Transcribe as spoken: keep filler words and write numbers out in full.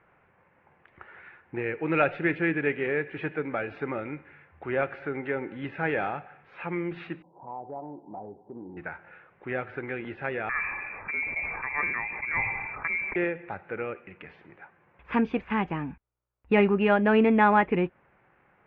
네, 오늘 아침에 저희들에게 주셨던 말씀은 구약성경 이사야 삼십사 장 말씀입니다. 구약성경 이사야 함께 받들어 읽겠습니다. 삼십사 장. 열국이여 너희는 나와 들을